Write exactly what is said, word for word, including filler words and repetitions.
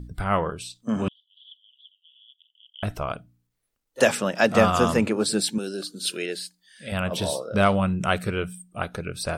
the powers. Mm-hmm. Was, I thought. Definitely. I definitely um, think it was the smoothest and sweetest. And I just, that one, I could have, I could have sat